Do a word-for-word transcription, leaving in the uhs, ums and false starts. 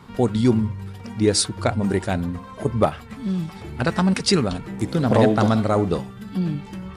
podium, dia suka memberikan khutbah. Hmm. Ada taman kecil banget, itu namanya Raudhah. Taman Raudhah. Hmm.